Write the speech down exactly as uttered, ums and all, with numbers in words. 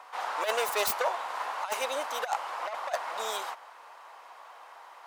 manifesto akhirnya tidak dapat di